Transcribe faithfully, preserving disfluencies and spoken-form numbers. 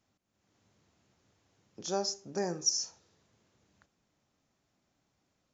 джаст дэнс